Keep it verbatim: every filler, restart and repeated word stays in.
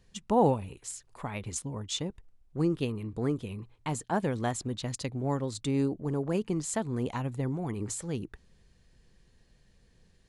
"Boys," cried his lordship, winking and blinking, as other less majestic mortals do when awakened suddenly out of their morning sleep.